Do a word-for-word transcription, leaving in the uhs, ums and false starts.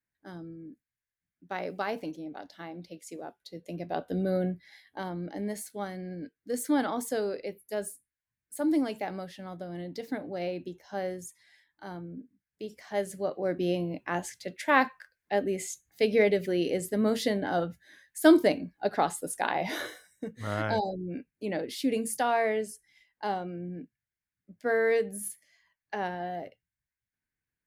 um, by by thinking about time takes you up to think about the moon. Um, and this one, this one also, it does something like that motion, although in a different way, because um, because what we're being asked to track, at least figuratively, is the motion of something across the sky. Right. um, you know, shooting stars, um, birds, uh,